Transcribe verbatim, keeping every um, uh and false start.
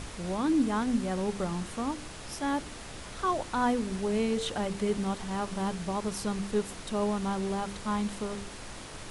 One young yellow-brown frog said, "How I wish I did not have that bothersome fifth toe on my left hind foot."